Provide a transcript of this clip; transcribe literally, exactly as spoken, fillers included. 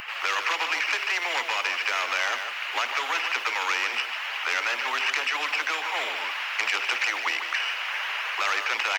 There are probably fifty more bodies down there. Like the rest of the Marines, they are men who are scheduled to go home in just a few weeks. Larry Pentax.